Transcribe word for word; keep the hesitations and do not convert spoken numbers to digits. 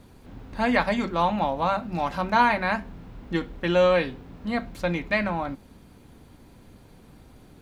ถ้าอยากให้หยุดร้องหมอว่าหมอทำได้นะหยุดไปเลยเงียบสนิทแน่นอน